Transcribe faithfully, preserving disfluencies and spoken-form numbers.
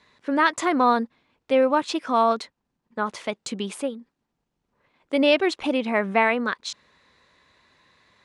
From that time on, they were what she called not fit to be seen. The neighbours pitied her very much,